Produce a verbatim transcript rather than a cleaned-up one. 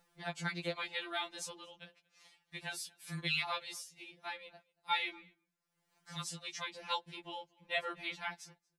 Yeah, I'm trying to get my head around this a little bit. Because for me, obviously, I mean, I am constantly trying to help people never pay taxes.